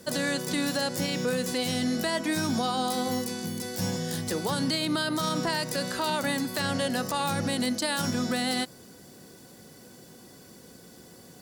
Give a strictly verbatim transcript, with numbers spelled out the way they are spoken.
Through the paper-thin bedroom wall, till one day my mom packed the car and found an apartment in town to rent.